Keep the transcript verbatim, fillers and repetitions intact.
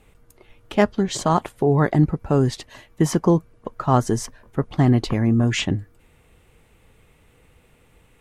Kepler sought for and proposed physical causes for planetary motion.